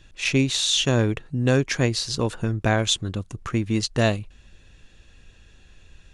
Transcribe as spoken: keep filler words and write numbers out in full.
She showed no traces of her embarrassment of the previous day.